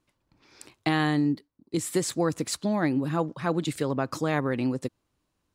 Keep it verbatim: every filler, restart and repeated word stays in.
And is this worth exploring? How how would you feel about collaborating with the